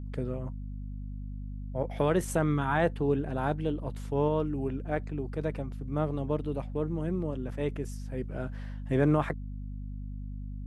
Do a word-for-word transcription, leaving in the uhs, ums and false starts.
كده. حوار السماعات والألعاب للأطفال والأكل وكده كان في دماغنا برضو، ده حوار مهم ولا فاكس؟ هيبقى هيبقى إنه حاجة